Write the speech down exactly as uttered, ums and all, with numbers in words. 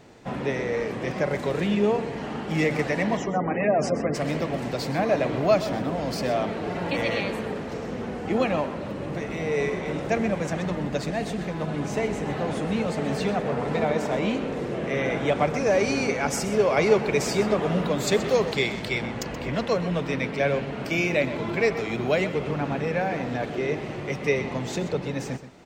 De, de este recorrido y de que tenemos una manera de hacer pensamiento computacional a la uruguaya, ¿no? O sea... ¿Qué sería eh, eso? Y bueno, eh, el término pensamiento computacional surge en dos mil seis en Estados Unidos, se menciona por primera vez ahí, eh, y a partir de ahí ha, sido, ha ido creciendo como un concepto que, que, que no todo el mundo tiene claro qué era en concreto, y Uruguay encontró una manera en la que este concepto tiene sentido.